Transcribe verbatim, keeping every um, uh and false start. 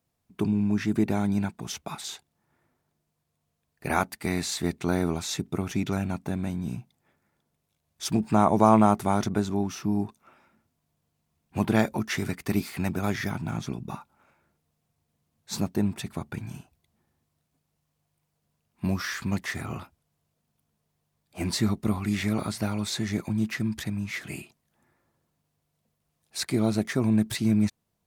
tomu muži vydáni na pospas. Krátké světlé vlasy prořídlé na temeni, smutná oválná tvář bez vousů, modré oči, ve kterých nebyla žádná zloba, snad jen překvapení. Muž mlčel, jen si ho prohlížel a zdálo se, že o něčem přemýšlí. Skylla začalo nepříjemně